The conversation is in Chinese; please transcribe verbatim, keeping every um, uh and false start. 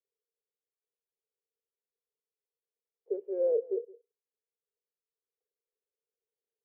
就是对。